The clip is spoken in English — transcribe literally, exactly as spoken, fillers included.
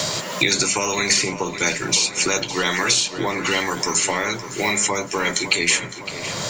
Use the following simple patterns: flat grammars, one grammar per file, one file per application.